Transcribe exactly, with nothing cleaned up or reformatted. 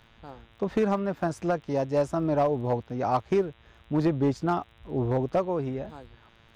हाँ। तो फिर हमने फैसला किया जैसा मेरा उपभोक्ता, आखिर मुझे बेचना उपभोक्ता को ही है, हाँ।